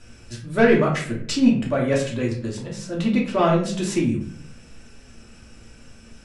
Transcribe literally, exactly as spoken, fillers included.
He's very much fatigued by yesterday's business, and he declines to see you.